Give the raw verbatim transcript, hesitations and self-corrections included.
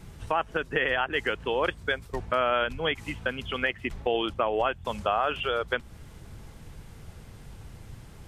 față de alegători, pentru că nu există niciun exit poll sau alt sondaj pentru